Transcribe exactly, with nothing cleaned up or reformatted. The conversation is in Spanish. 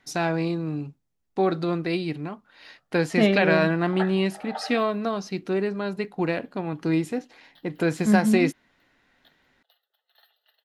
saben por dónde ir, ¿no? Entonces, claro, dan Sí. una mini descripción, no, si tú eres más de curar, como tú dices, entonces Ujú. haces